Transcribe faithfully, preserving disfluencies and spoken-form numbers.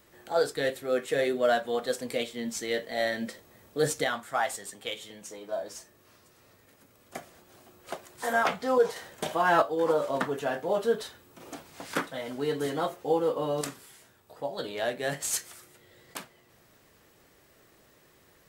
I'll just go through and show you what I bought just in case you didn't see it, and list down prices in case you didn't see those. And I'll do it via order of which I bought it, and weirdly enough, order of quality, I guess.